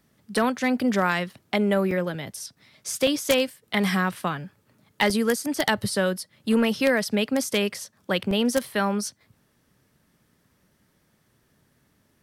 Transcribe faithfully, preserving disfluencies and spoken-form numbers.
Don't drink and drive, and know your limits. Stay safe and have fun. As you listen to episodes, you may hear us make mistakes like names of films,